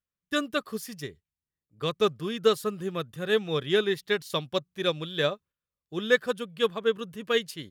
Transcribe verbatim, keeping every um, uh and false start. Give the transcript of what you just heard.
ଅତ୍ୟନ୍ତ ଖୁସି ଯେ ଗତ ଦୁଇ ଦଶନ୍ଧି ମଧ୍ୟରେ ମୋ ରିଅଲ୍ ଇଷ୍ଟେଟ୍ ସମ୍ପତ୍ତିର ମୂଲ୍ୟ ଉଲ୍ଲେଖଯୋଗ୍ୟ ଭାବେ ବୃଦ୍ଧି ପାଇଛି।